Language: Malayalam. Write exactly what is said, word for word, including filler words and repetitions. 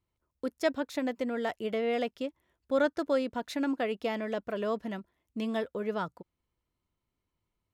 ഉച്ചഭക്ഷണത്തിനുള്ള ഇടവേളയ്ക്ക് പുറത്തുപോയി ഭക്ഷണം കഴിക്കാനുള്ള പ്രലോഭനം നിങ്ങൾ ഒഴിവാക്കും.